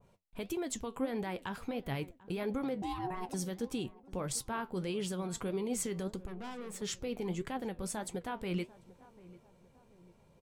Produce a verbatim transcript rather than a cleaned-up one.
Hetimet që po kryen ndaj Ahmetajt janë bërë me dije mbretësve të tij, por Spaku dhe ish zëvendës kryeministri do të përballen së shpejti në gjykatën e posaçme të apelit